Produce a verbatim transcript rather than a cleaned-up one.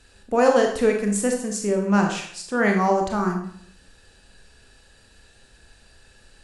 Boil it to a consistency of mush, stirring all the time.